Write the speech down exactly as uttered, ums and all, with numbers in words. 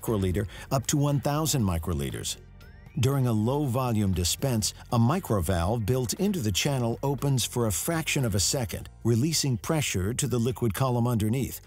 microliter up to one thousand microliters. During a low-volume dispense, a microvalve built into the channel opens for a fraction of a second, releasing pressure to the liquid column underneath.